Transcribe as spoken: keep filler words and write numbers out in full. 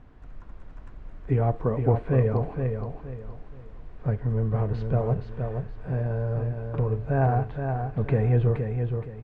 the opera Orfeo. If I can remember how to spell it. Uh, go to that. Okay, here's okay. Here's okay.